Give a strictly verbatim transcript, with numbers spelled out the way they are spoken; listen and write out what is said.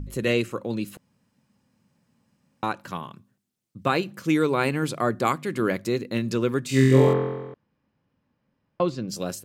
today for only four dot com. Bite Clear liners are doctor-directed and delivered to your door. Thousands less